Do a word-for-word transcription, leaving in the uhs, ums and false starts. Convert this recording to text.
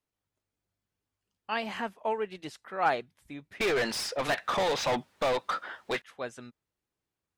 I have already described the appearance of that colossal bulk which was a